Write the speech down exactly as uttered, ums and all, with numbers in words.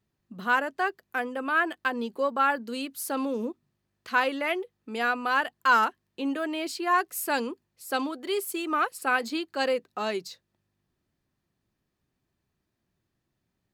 भारतक अंडमान आ निकोबार द्वीप समूह थाईलैंड, म्यांमार आ इंडोनेशियाक सङ्ग समुद्री सीमा साझी करैत अछि।